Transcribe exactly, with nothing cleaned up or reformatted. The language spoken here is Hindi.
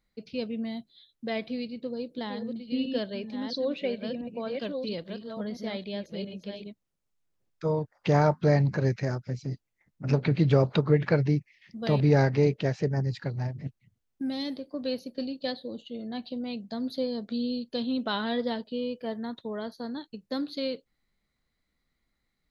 थी अभी मैं बैठी हुई थी तो वही प्लान बोली ही कर रही थी। मैं सोच रही थी कि मैं कॉल करती है अभी थोड़े से आइडियाज लेने के लिए। तो क्या प्लान करे थे आप ऐसे, मतलब क्योंकि जॉब तो क्विट कर दी, तो वही अभी आगे कैसे मैनेज करना है फिर? मैं देखो बेसिकली क्या सोच रही हूँ ना कि मैं एकदम से अभी कहीं बाहर जाके करना थोड़ा सा ना एकदम से